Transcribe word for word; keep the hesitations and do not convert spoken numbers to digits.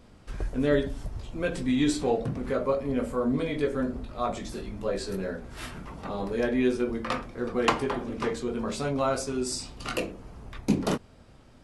And they're meant to be useful. We've got, you know, for many different objects that you can place in there. Um, the idea is that we, everybody typically takes with them our sunglasses.